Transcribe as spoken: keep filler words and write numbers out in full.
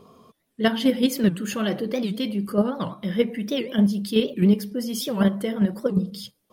L'argérisme touchant la totalité du corps est réputé indiquer une exposition interne chronique.